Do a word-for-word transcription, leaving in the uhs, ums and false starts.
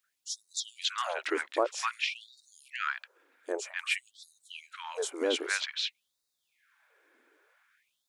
He's not attractive, but and she's miseries.